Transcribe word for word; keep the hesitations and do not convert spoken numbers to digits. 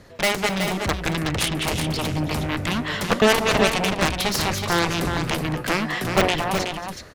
Praise అనేది పక్కన mention చేయడం జరిగింది అనమాట. ఒకవేళ మీరు వీటిని పర్చేస్ చేసుకోవాలి అంటే కనుక కొన్ని రోజులు